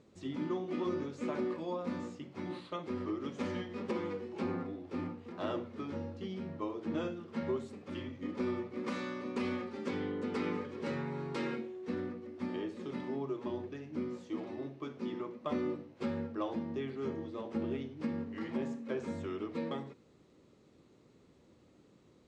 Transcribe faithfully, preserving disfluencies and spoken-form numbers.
Si l'ombre de sa croix s'y couche un peu dessus, oh, un petit bonheur posthume. Est-ce trop demandé sur mon petit lopin? Plantez, je vous en prie, une espèce de pain.